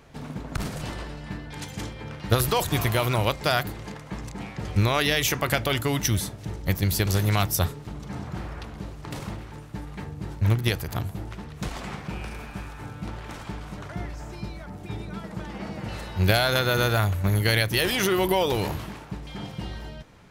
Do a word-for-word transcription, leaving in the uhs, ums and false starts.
Да сдохни ты, говно, вот так. Но я еще пока только учусь этим всем заниматься. Ну где ты там? Да-да-да-да-да. Они говорят, я вижу его голову.